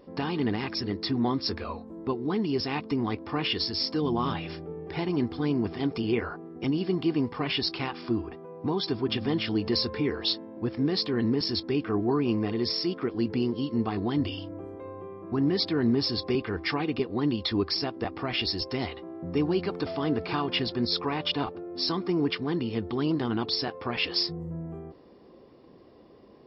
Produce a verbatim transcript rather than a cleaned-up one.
died in an accident two months ago, but Wendy is acting like Precious is still alive, petting and playing with empty air, and even giving Precious cat food, most of which eventually disappears, with Mister and Missus Baker worrying that it is secretly being eaten by Wendy. When Mister and Missus Baker try to get Wendy to accept that Precious is dead, they wake up to find the couch has been scratched up, something which Wendy had blamed on an upset Precious.